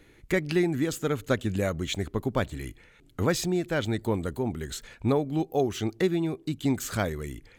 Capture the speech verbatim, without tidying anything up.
как для инвесторов, так и для обычных покупателей. Восьмиэтажный кондо-комплекс на углу Ocean Avenue и Kings Highway.